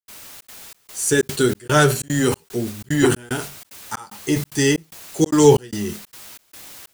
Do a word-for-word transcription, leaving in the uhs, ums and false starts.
Cette gravure au burin a été coloriée.